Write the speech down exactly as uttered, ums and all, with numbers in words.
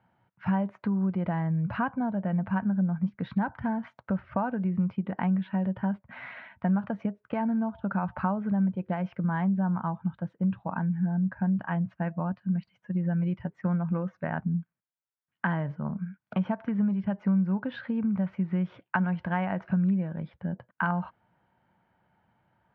Falls du dir deinen Partner oder deine Partnerin noch nicht geschnappt hast, bevor du diesen Titel eingeschaltet hast, dann mach das jetzt gerne noch, drücke auf Pause, damit ihr gleich gemeinsam auch noch das Intro anhören könnt. Ein, zwei Worte möchte ich zu dieser Meditation noch loswerden. Also, ich habe diese Meditation so geschrieben, dass sie sich an euch drei als Familie richtet. Auch